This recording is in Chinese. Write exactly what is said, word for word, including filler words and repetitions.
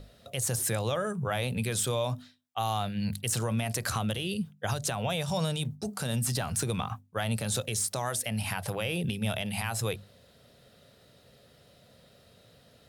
it's a thriller, right? 你可以说Um, it's a romantic comedy. 然后讲完以后呢，你不可能只讲这个嘛 ，right? 你可能说 It stars Anne Hathaway， 里面有 Anne Hathaway。